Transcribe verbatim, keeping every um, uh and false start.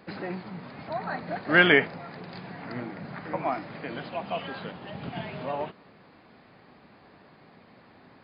Oh my goodness. Really? Come on, okay, let's walk out this way. Well,